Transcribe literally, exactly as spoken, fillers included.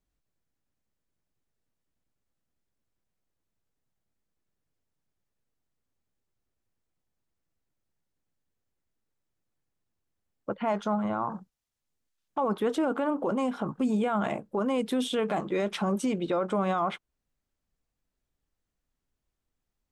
不太重要。那我觉得这个跟国内很不一样哎，国内就是感觉成绩比较重要。